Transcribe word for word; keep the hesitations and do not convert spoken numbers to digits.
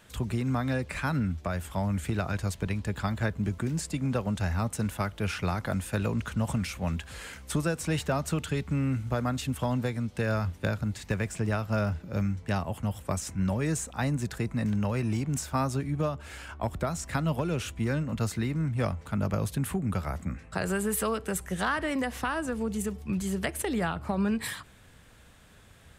Östrogenmangel kann bei Frauen viele altersbedingte Krankheiten begünstigen, darunter Herzinfarkte, Schlaganfälle und Knochenschwund. Zusätzlich dazu treten bei manchen Frauen während der, während der Wechseljahre ähm, ja auch noch was Neues ein. Sie treten in eine neue Lebensphase über. Auch das kann eine Rolle spielen und das Leben ja, kann dabei aus den Fugen geraten. Also es ist so, dass gerade in der Phase, wo diese, diese Wechseljahre kommen,